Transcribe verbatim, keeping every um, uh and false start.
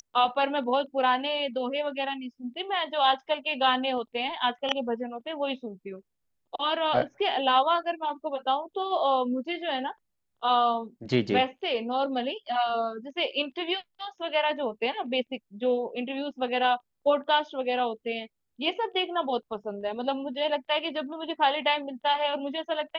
अ, पर मैं बहुत पुराने दोहे वगैरह नहीं सुनती, मैं जो आजकल के गाने होते हैं, आजकल के भजन होते हैं वही सुनती हूँ। और अ, अ- इसके अलावा अगर मैं आपको बताऊं तो अ, मुझे जो है ना, अ, जी जी। वैसे नॉर्मली जैसे इंटरव्यूज वगैरह जो होते हैं ना, बेसिक जो इंटरव्यूज वगैरह, पॉडकास्ट वगैरह होते हैं, ये सब देखना बहुत पसंद है। मतलब मुझे लगता है कि जब भी मुझे खाली टाइम मिलता है और मुझे ऐसा लगता